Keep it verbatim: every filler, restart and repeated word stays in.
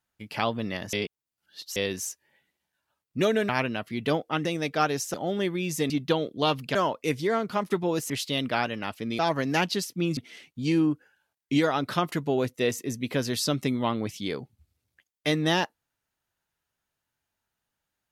Calvinist is no, no, not enough. You don't understand that God is the only reason you don't love God. No, if you're uncomfortable with understand God enough in the sovereign, that just means you you're uncomfortable with this is because there's something wrong with you. And that